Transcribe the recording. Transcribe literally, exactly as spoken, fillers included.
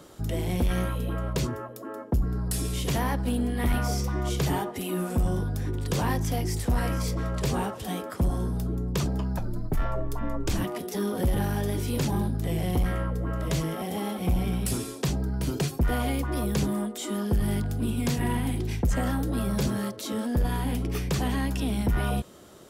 Babe, should I be nice? Should I be rude? Do I text twice? Do I play cool? I could do it all if you want, babe. Baby, won't you let me ride? Tell me what you like. I can't be